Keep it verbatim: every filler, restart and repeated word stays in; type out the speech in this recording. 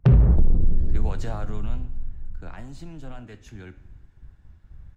그리고 어제 하루는 그 안심전환대출 열